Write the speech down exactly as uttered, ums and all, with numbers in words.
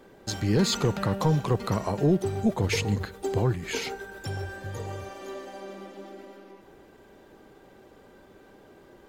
sbs.com.au ukośnik Polish.